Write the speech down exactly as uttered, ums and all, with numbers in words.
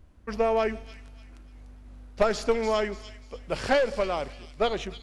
دا وایو تاسو ته وایو د خیر په لار کې دغه